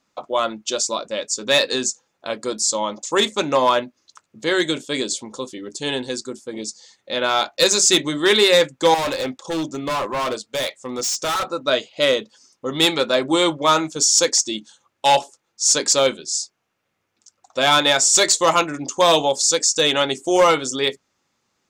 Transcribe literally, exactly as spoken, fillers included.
one just like that. So that is a good sign. Three for nine. Very good figures from Cliffy, returning his good figures. And uh, as I said, we really have gone and pulled the Knight Riders back from the start that they had. Remember, they were one for sixty off six overs. They are now six for one hundred twelve off sixteen, only four overs left.